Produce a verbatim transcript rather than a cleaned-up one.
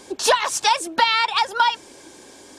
Just as bad as my